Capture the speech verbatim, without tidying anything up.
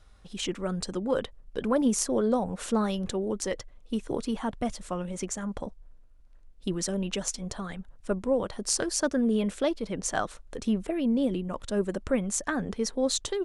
He should run to the wood, but when he saw Long flying towards it, he thought he had better follow his example. He was only just in time, for Broad had so suddenly inflated himself that he very nearly knocked over the prince and his horse too.